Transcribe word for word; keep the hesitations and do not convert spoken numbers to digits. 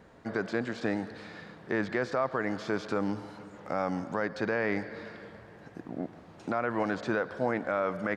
That's interesting is guest operating system, um, right today, not everyone is to that point of making